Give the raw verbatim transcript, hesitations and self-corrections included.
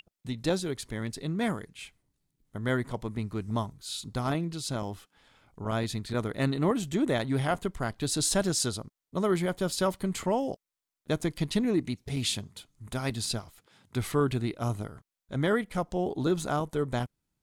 the desert experience in marriage. A married couple being good monks, dying to self, rising together. And in order to do that, you have to practice asceticism. In other words, you have to have self-control. You have to continually be patient, die to self, defer to the other. A married couple lives out their baptism